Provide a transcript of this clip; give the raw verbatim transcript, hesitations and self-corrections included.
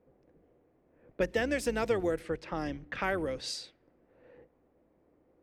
But then there's another word for time, kairos.